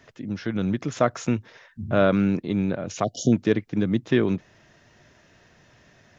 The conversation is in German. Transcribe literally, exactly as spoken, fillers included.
im schönen Mittelsachsen, mhm. ähm, in Sachsen direkt in der Mitte und